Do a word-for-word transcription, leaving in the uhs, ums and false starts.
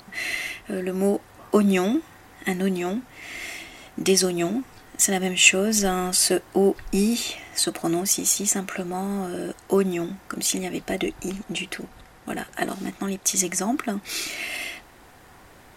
Euh, le mot oignon, un oignon, des oignons, c'est la même chose, hein. Ce O I se prononce ici simplement euh, oignon, comme s'il n'y avait pas de I du tout. Voilà, alors maintenant les petits exemples.